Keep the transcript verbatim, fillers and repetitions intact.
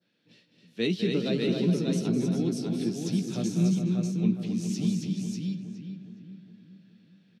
Welche Bereiche unseres Angebots für Sie passen und wie Sie